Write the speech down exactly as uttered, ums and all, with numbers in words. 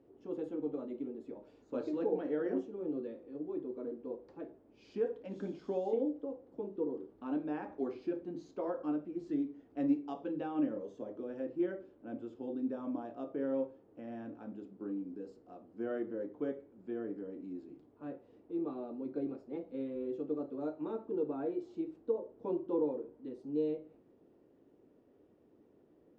調整することができるんですよ。So I select my area. 面白いので覚えておかれると、はい。Shift and control on a Mac or shift and start on a P C and the up and down arrows. So I go ahead here and I'm just holding down my up arrow and I'm just bringing this up. Very, very quick, very, very easy. はい。今もう一回言いますね。えー、ショートカットが Mac の場合、シフトコントロールですね。